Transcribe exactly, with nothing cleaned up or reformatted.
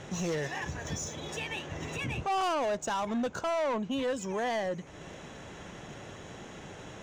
Here. Jimmy! Jimmy! Oh, it's Alvin the Cone. He is red.